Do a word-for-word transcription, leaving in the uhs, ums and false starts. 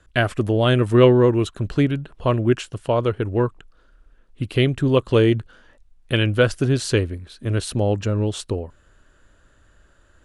After the line of railroad was completed upon which the father had worked, he came to Laclede and invested his savings in a small general store.